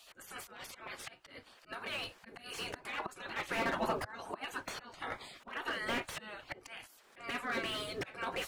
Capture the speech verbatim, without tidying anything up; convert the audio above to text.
This is masturbation. Nobody, the, the guy was not actually had it was a girl. Whoever killed her, whatever led to her death, never any, like, nobody